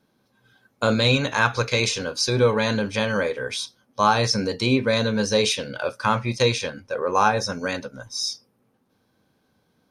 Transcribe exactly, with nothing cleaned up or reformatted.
A main application of pseudorandom generators lies in the de-randomization of computation that relies on randomness.